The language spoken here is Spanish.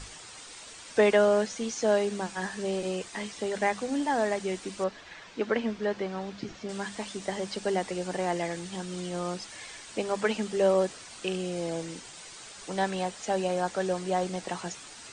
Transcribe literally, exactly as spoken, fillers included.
Pero sí soy más de, ay, soy reacumuladora yo, tipo, yo por ejemplo tengo muchísimas cajitas de chocolate que me regalaron mis amigos. Tengo por ejemplo em, una amiga que se había ido a Colombia y me trajo así